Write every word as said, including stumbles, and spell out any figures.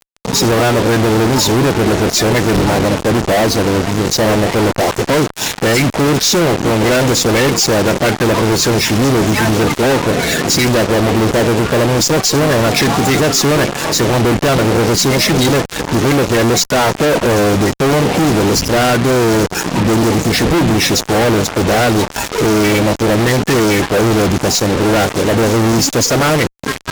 si dovranno prendere le misure per le persone che rimangono fuori casa, dove saranno collocate. Poi è in corso con grande solerzia da parte della protezione civile, i vigili del fuoco, il sindaco ha mobilitato tutta l'amministrazione, una certificazione secondo il piano di protezione civile di quello che è lo stato eh, dei ponti, delle strade, degli edifici pubblici, scuole, ospedali e naturalmente poi le abitazioni private. L'abbiamo visto stamani.